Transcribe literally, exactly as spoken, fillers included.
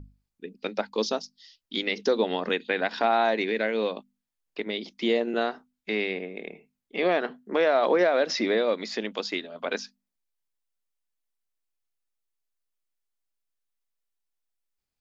de tantas cosas y necesito como re- relajar y ver algo que me distienda. eh, y bueno, voy a, voy a ver si veo Misión Imposible, me parece.